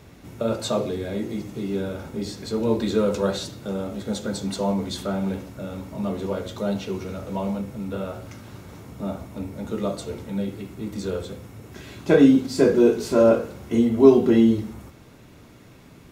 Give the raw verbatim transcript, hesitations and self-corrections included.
Uh, totally, yeah. He, he, uh, he's, it's a well-deserved rest. Uh, he's going to spend some time with his family. Um, I know he's away with his grandchildren at the moment, and, uh, uh, and, and good luck to him. And he, he, he deserves it. Teddy said that uh, he will be